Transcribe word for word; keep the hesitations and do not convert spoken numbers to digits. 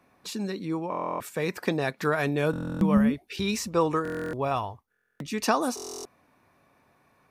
That you are a faith connector. I know that you are a peace builder as well. Could you tell us?